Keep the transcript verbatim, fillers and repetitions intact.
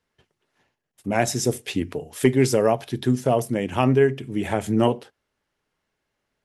Masses of people. Figures are up to two thousand eight hundred. We have not